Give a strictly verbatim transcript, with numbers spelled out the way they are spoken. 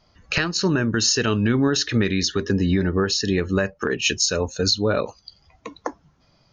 Council members sit on numerous committees within the University of Lethbridge itself as well.